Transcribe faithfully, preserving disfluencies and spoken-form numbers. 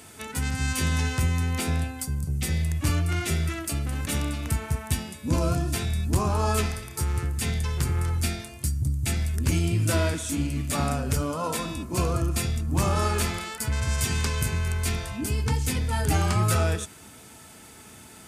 Wool, wool, leave the sheep alone. Wool, wool, leave the sheep alone.